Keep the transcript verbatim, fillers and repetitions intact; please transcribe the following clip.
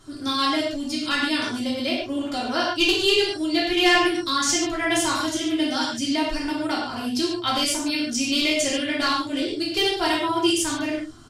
നാല് പൂജ്യം അടിയാണ് നിലവിലെ റൂൾ കർവ്. ഇടുക്കിയിലും മുല്ലപ്പെരിയാറിലും ആശങ്കപ്പെടേണ്ട സാഹചര്യമില്ലെന്ന് ജില്ലാ ഭരണകൂടം അറിയിച്ചു. അതേസമയം ജില്ലയിലെ ചെറുകിട ഡാമുകളിൽ മിക്കതും പരമാവധി സംഭരണം